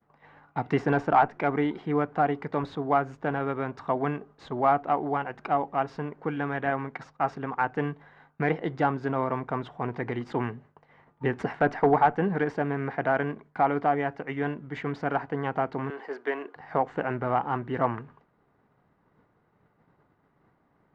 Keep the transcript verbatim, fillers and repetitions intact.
ኣብቲ ስነ ስርዓት ቀብሪ ህይወት ታሪክ እቶም ስዋት ዝተነበበ እንትኸውን ስዋት ኣብ እዋን ዕጥቃዊ ቃልስን ኩሉ መዳዩ ምንቅስቃስ ልምዓትን መሪሕ እጃም ዝነበሮም ከም ዝኾኑ ተገሊጹ ቤት ጽሕፈት ሕወሓትን ርእሰ መምሕዳርን ካልኦት ኣብያተ ዕዮን ብሹም ሰራሕተኛታቶምን ህዝብን ሕቑፊ ዕንበባ ኣንቢሮም